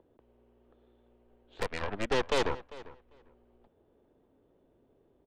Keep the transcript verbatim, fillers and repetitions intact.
Se me olvidó todo.